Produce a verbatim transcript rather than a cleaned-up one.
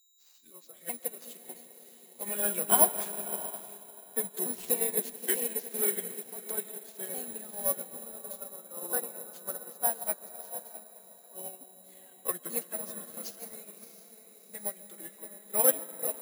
los agentes, los chicos, no me la han llamado. Entonces, esto de que cuando hay diseño, a ver, ahorita estamos en la fase de monitoreo y control.